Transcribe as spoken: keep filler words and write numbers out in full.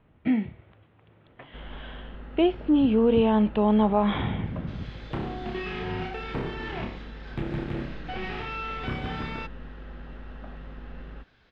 Песни Юрия Антонова.